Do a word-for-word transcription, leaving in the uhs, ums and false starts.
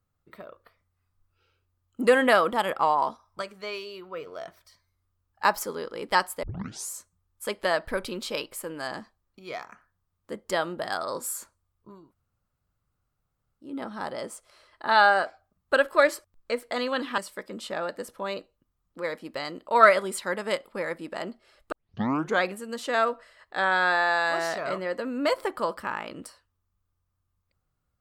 Coke. No, no, no, not at all. Like, they weightlift. Absolutely. That's their... It's like the protein shakes and the... Yeah. The dumbbells. Ooh. You know how it is. Uh, but of course, if anyone has a freaking show at this point, where have you been? Or at least heard of it, where have you been? But dragons in the show. Uh, what show? And they're the mythical kind.